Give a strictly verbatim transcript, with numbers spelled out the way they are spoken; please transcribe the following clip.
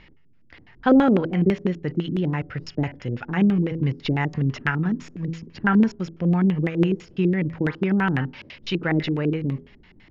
Hello, and this is the D E I Perspective. I am with Miz Jasmine Thomas. Miz Thomas was born and raised here in Port Huron. She graduated in